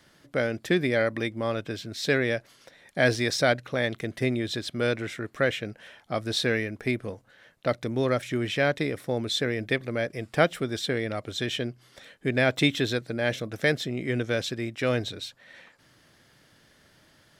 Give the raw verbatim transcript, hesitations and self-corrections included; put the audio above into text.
Bound to the Arab League monitors in Syria as the Assad clan continues its murderous repression of the Syrian people. Doctor Mouraf Jouijati, a former Syrian diplomat in touch with the Syrian opposition, who now teaches at the National Defense University, joins us.